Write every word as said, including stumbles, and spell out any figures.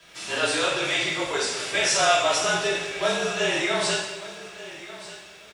de la Ciudad de México, pues pesa bastante. Bueno, digamos,